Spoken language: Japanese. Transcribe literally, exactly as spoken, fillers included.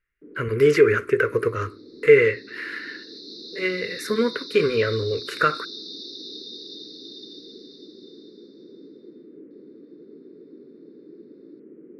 あの ディージェー をやってたことがあって、でその時にあの企画